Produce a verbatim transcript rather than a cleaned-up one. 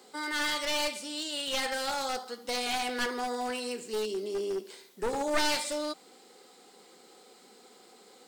Una gresia dotte marmoni fini, due su